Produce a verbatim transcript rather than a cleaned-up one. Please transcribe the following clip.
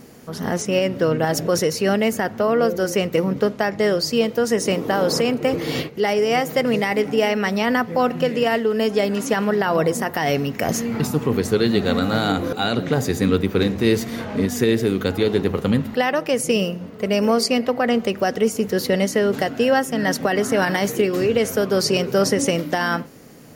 Haciendo las posesiones a todos los docentes, un total de doscientos sesenta docentes. La idea es terminar el día de mañana porque el día lunes ya iniciamos labores académicas. ¿Estos profesores llegarán a, a dar clases en las diferentes eh, sedes educativas del departamento? Claro que sí. Tenemos ciento cuarenta y cuatro instituciones educativas en las cuales se van a distribuir estos doscientos sesenta